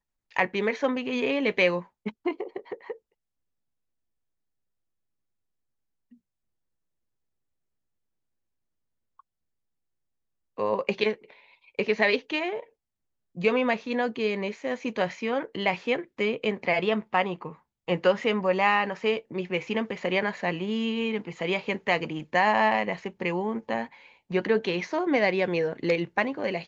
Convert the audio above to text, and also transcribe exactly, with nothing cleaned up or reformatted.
Al primer zombie que llegue le pego. O es que, es que, ¿sabéis qué? Yo me imagino que en esa situación la gente entraría en pánico. Entonces, en volada, no sé, mis vecinos empezarían a salir, empezaría gente a gritar, a hacer preguntas. Yo creo que eso me daría miedo, le- el pánico de la